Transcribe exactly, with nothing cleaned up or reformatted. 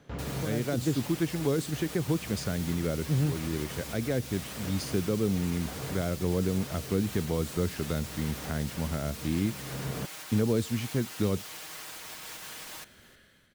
دقیقاً سکوتشون باعث میشه که حکم سنگینی براشون بریده بشه. اگر که بی صدا بمونیم در قبال اون افرادی که بازداشت شدن تو این پنج ماه اخیر، اینا باعث میشه که داد